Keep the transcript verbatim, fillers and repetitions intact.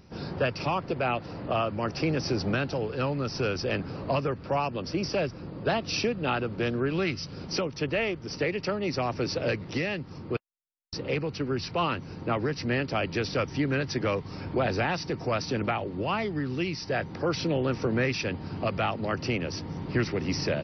that talked about uh, Martinez's mental illnesses and other problems. He says that should not have been released. So today, the state attorney's office again was able to respond. Now, Rich Manti just a few minutes ago was asked a question about why release that personal information about Martinez. Here's what he said.